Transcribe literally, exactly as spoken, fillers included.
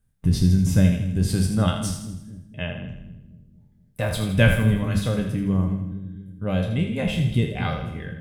this is insane. This is nuts. And that's when definitely when I started to um, realize maybe I should get out of here.